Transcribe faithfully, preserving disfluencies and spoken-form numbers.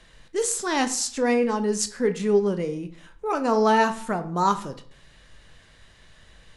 This last strain on his credulity wrung a laugh from Moffat.